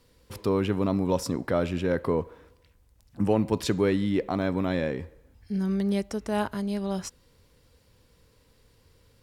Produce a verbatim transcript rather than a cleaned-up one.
v to, že ona mu vlastně ukáže, že jako on potřebuje jí a ne ona jej. No mě to teda ani vlastně